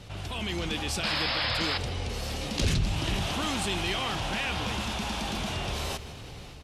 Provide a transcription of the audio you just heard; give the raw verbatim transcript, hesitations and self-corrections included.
Tommy when they decide to get back to it. Bruising the arm badly.